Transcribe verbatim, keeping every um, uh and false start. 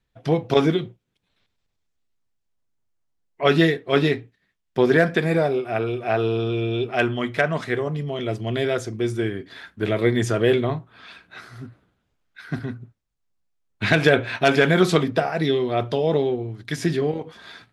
Po- podr- Oye, oye, podrían tener al, al, al, al moicano Jerónimo en las monedas en vez de, de la reina Isabel, ¿no? Al, lla- al llanero solitario, a Toro, qué sé yo.